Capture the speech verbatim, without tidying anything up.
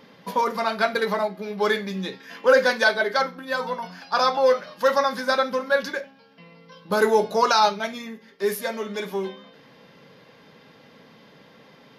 fawli fanan kandeli fanan kum borindi nye wala kanja kali kadu dunya kono arabo foy fanan fi zadan ton melti de bari wo kola ngani esianol melfo